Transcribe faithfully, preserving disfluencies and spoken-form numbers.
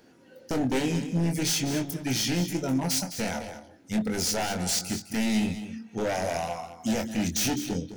também o investimento de gente da nossa terra, empresários que têm uh, e acreditam